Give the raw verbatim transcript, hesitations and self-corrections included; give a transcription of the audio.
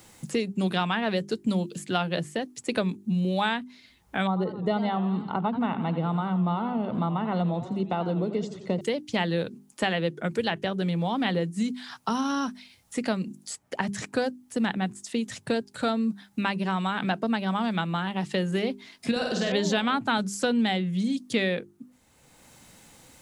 tu sais, nos grands-mères avaient toutes nos, leurs recettes. Puis, tu sais, comme moi, un moment de, dernièrement, avant que ma, ma grand-mère meure, ma mère, elle a montré des paires de bas que je tricotais. Puis, elle, a, elle avait un peu de la perte de mémoire, mais elle a dit « Ah, tu sais, comme, elle tricote, tu sais, ma, ma petite fille tricote comme ma grand-mère, mais pas ma grand-mère, mais ma mère, elle faisait. » Puis là, j'avais jamais entendu ça de ma vie que